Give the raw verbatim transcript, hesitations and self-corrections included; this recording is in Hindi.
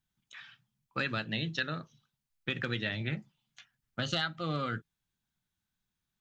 कोई बात नहीं, चलो फिर कभी जाएंगे। वैसे आप